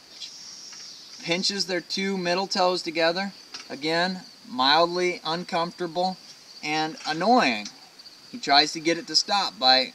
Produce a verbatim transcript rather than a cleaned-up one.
pinches their two middle toes together. Again, mildly uncomfortable and annoying. He tries to get it to stop by